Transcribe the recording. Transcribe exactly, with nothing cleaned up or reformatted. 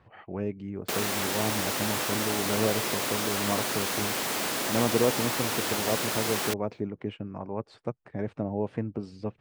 أروح وآجي وأسوي وأعمل عشان أوصل له، ولو عرفت أوصل له وما عرفتش هو فين. إنما دلوقتي مثلا كنت بابعت له حاجة، قلت له ابعت لي اللوكيشن على الواتس، تك عرفت أنا هو فين بالظبط.